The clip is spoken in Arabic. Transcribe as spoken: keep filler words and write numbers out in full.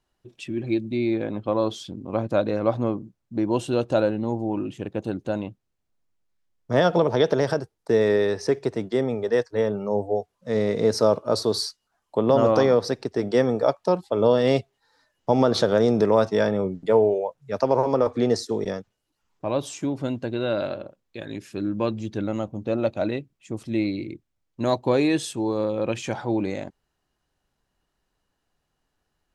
تشيب الحاجات دي يعني خلاص راحت عليها، الواحد ما بيبص دلوقتي على لينوفو والشركات التانية. ما هي اغلب الحاجات اللي هي خدت آه، سكه الجيمنج ديت اللي هي لينوفو، آه، ايسر، اسوس، كلهم اه. اتجهوا في سكه الجيمنج اكتر. فاللي هو ايه، هم اللي شغالين دلوقتي يعني، والجو يعتبر هم اللي واكلين السوق يعني. خلاص شوف انت كده، يعني في البادجت اللي انا كنت قايل لك عليه، شوف لي نوع كويس ورشحهولي يعني.